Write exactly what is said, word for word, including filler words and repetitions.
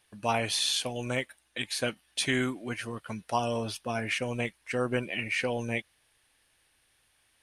by Skolnick, except two which were compiled by Skolnick: Gerben and Skolnick.